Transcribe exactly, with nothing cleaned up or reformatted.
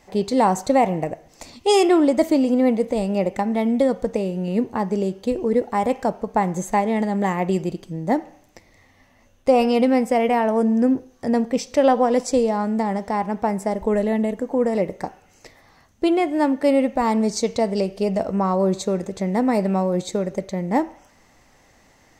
ആക്കിയിട്ട് ലാസ്റ്റ് വരേണ്ടത്. ഇതിൻ്റെ ഉള്ളിലത്തെ ഫില്ലിങ്ങിന് വേണ്ടി തേങ്ങ എടുക്കാം. രണ്ട് കപ്പ് തേങ്ങയും അതിലേക്ക് ഒരു അര കപ്പ് പഞ്ചസാരയാണ് നമ്മൾ ആഡ് ചെയ്തിരിക്കുന്നത്. തേങ്ങയുടെയും പഞ്ചസാരയുടെ അളവൊന്നും നമുക്ക് ഇഷ്ടമുള്ള പോലെ ചെയ്യാവുന്നതാണ്, കാരണം പഞ്ചസാര കൂടുതൽ വേണ്ടവർക്ക് കൂടുതലെടുക്കാം. പിന്നെ ഇത് നമുക്കിനൊരു പാൻ വെച്ചിട്ട് അതിലേക്ക് മാവ് ഒഴിച്ചു കൊടുത്തിട്ടുണ്ട്, മൈദമാവ് ഒഴിച്ചു കൊടുത്തിട്ടുണ്ട്.